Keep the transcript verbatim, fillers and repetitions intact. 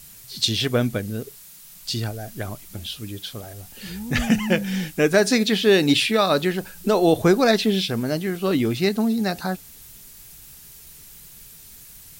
几十本本子记下来，然后一本书就出来了。嗯、那在这个就是你需要，就是那我回过来就是什么呢？就是说有些东西呢，它